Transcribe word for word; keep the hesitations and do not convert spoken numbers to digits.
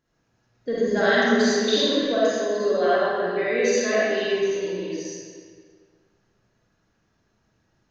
The designs were sufficiently flexible to allow for the various track gauges in use.